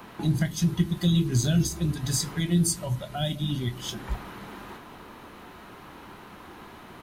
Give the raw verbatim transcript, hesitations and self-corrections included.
Infection typically results in the disappearance of the I D reaction.